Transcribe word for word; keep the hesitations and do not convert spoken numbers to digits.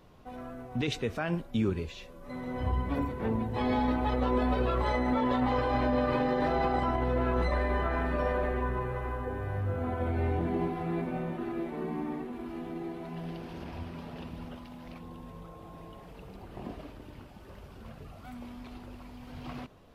de Ștefan Iureș.